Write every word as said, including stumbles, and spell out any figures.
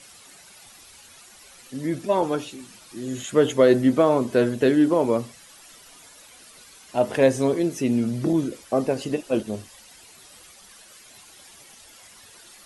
Lupin, moi, je, je sais pas, tu parlais de Lupin, t'as vu, t'as vu Lupin, bah? Après la saison un, c'est une bouse intersidérale, quoi.